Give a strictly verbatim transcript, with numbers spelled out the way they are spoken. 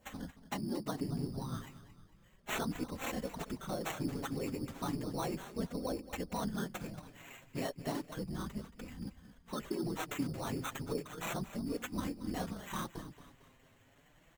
and nobody knew why. Some people said it was because he was waiting to find a wife with a white tip on her tail, yet that could not have been, for he was too wise to wait for something which might never happen.